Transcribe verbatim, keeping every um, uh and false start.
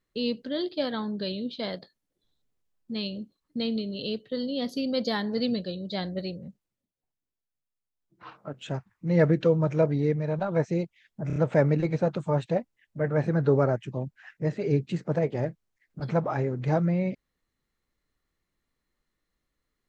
अप्रैल के अराउंड गई हूँ शायद। नहीं नहीं नहीं नहीं, अप्रैल नहीं, ऐसे ही मैं जनवरी में गई हूँ, जनवरी में। अच्छा, नहीं अभी तो मतलब ये मेरा ना वैसे मतलब फैमिली के साथ तो फर्स्ट है, बट वैसे मैं दो बार आ चुका हूँ। वैसे एक चीज पता है क्या है, मतलब अयोध्या में